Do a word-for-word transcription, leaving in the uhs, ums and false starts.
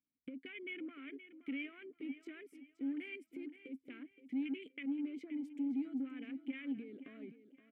एकर निर्माण crayon pictures Pune स्थित एकटा थ्री डी एनिमेशन स्टूडियो द्वारा कयल गेल अछि।